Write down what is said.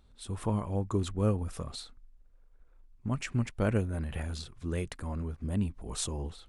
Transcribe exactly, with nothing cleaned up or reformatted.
So far all goes well with us. Much, much better than it has of late gone with many poor souls.